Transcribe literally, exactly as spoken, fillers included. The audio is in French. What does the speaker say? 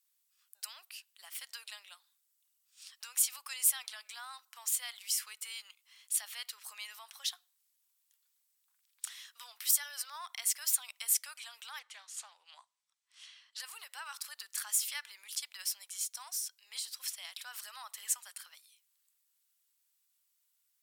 Donc, la fête de Glinglin. Donc si vous connaissez un Glinglin, pensez à lui souhaiter une... sa fête au premier novembre prochain. Bon, plus sérieusement, est-ce que, est-ce que Glinglin était un saint au moins ? J'avoue ne pas avoir trouvé de traces fiables et multiples de son existence, mais je trouve cette loi vraiment intéressante à travailler.